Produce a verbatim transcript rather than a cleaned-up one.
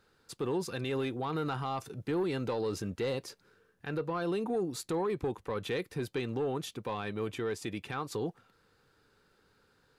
hospitals are nearly one and a half billion dollars in debt, and a bilingual storybook project has been launched by Mildura City Council